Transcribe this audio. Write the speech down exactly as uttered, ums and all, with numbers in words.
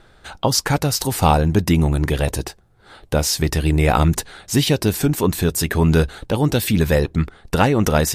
aus katastrophalen Bedingungen gerettet. Das Veterinäramt sicherte fünfundvierzig Hunde, darunter viele Welpen, dreiunddreißig